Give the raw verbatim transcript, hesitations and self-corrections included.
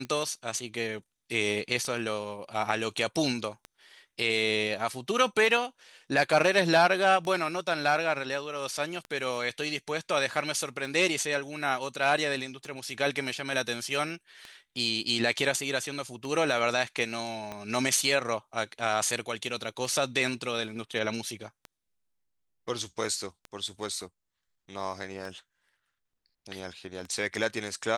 así que eh, eso es lo, a, a lo que apunto eh, a futuro, pero la carrera es larga, bueno, no tan larga, en realidad dura dos años, pero estoy dispuesto a dejarme sorprender y si hay alguna otra área de la industria musical que me llame la atención y, y la quiera seguir haciendo a futuro, la verdad es que no, no me cierro a, a hacer cualquier otra cosa dentro de la industria de la música. Por supuesto, por supuesto. No, genial, genial, genial. Se ve que la tienes clara.